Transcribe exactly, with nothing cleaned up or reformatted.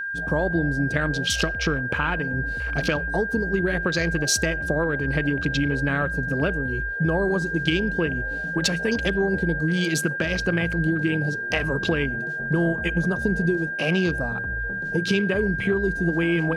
Problems in terms of structure and padding, I felt ultimately represented a step forward in Hideo Kojima's narrative delivery, nor was it the gameplay, which I think everyone can agree is the best a Metal Gear game has ever played. No, it was nothing to do with any of that. It came down purely to the way in which